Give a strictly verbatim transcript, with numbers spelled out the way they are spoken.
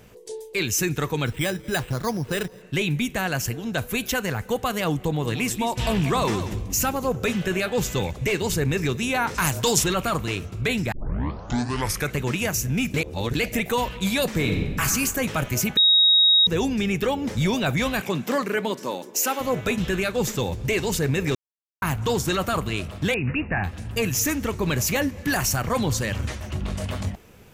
El Centro Comercial Plaza Romucer le invita a la segunda fecha de la Copa de Automodelismo On-Road. Sábado veinte de agosto, de doce de mediodía a dos de la tarde. Venga. De las categorías Nitro, eléctrico y Open. Asista y participe de un Minitron y un avión a control remoto. Sábado veinte de agosto, de doce de mediodía a dos de la tarde. Le invita el Centro Comercial Plaza Romucer.